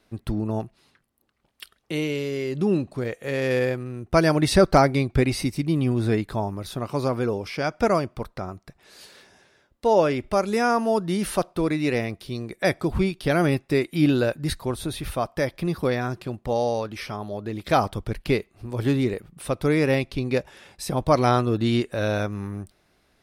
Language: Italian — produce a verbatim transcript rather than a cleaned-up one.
ventuno. E dunque ehm, parliamo di S E O tagging per i siti di news e e-commerce, una cosa veloce eh, però importante. Poi parliamo di fattori di ranking. Ecco, qui chiaramente il discorso si fa tecnico e anche un po', diciamo, delicato, perché, voglio dire, fattori di ranking, stiamo parlando di ehm,